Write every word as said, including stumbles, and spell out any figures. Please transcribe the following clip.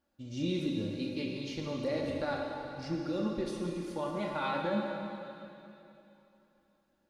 de dívida e que a gente não deve estar julgando pessoas de forma errada